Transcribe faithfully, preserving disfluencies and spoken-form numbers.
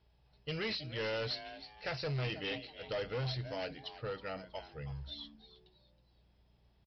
In recent years, Katamavik diversified its program offerings.